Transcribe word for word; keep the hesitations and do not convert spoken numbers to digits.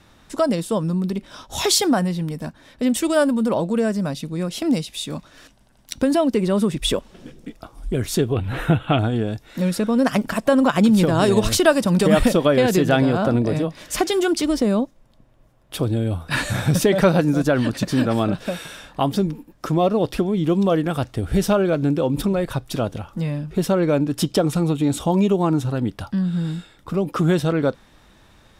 휴가 낼 수 없는 분들이 훨씬 많으십니다. 지금 출근하는 분들 억울해하지 마시고요. 힘내십시오. 변상욱 기자 어서 오십시오. 열세 번. 예. 열세 번은 안, 갔다는 거 아닙니다. 그렇죠. 이거 네. 확실하게 정정을 해야 됩니다. 계약서가 열세 장이었다는 거죠. 네. 사진 좀 찍으세요. 전혀요. 셀카 사진도 잘 못 찍습니다만. 아무튼 그 말은 어떻게 보면 이런 말이나 같아요. 회사를 갔는데 엄청나게 갑질하더라. 예. 회사를 갔는데 직장 상사 중에 성희롱하는 사람이 있다. 음흠. 그럼 그 회사를 갔